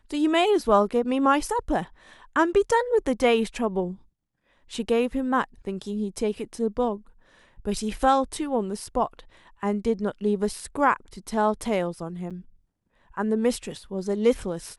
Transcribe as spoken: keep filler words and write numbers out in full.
So you may as well give me my supper, and be done with the day's trouble." She gave him that, thinking he'd take it to the bog, but he fell to on the spot, and did not leave a scrap to tell tales on him. And the mistress was a little astonished.